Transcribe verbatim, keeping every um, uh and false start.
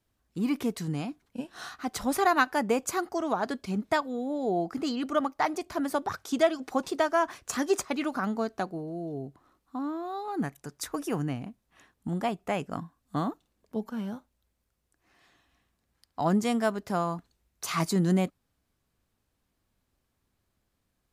이렇게 두네? 아, 저 사람 아까 내 창고로 와도 된다고. 근데 일부러 막 딴짓하면서 막 기다리고 버티다가 자기 자리로 간 거였다고. 아, 나 또 촉이 오네. 뭔가 있다 이거. 어? 뭐가요? 언젠가부터 자주 눈에